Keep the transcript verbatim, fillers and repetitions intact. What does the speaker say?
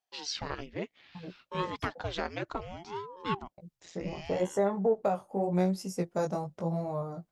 j'y suis arrivée. Mieux tard que jamais, comme on dit. Mais bon, c'est... Mais c'est un beau parcours, même si c'est pas dans ton, euh,